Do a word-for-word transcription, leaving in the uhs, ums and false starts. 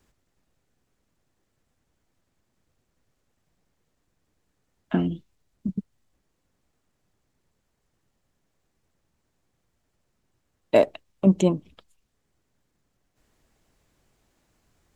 Ay, eh, entiendo.